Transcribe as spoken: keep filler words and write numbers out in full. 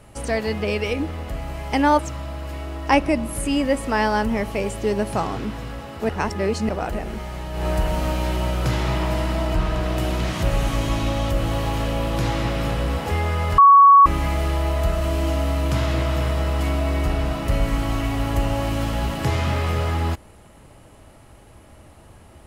Started dating, and also I could see the smile on her face through the phone with conversation about him.